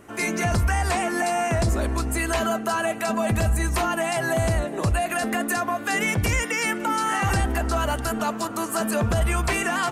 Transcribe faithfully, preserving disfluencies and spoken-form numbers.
Tinge stelele, să-i puțină răbdare că voi găsi soarele. Nu regret că ți-am oferit inima, regret că doar atât am putut să-ți oferi iubirea.